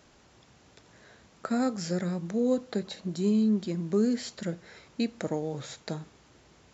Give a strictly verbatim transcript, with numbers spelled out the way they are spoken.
как заработать деньги быстро и просто